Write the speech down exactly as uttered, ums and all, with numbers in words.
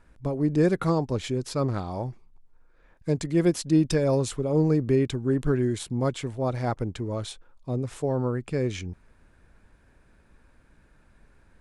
but we did accomplish it somehow, and to give its details would only be to reproduce much of what happened to us on the former occasion.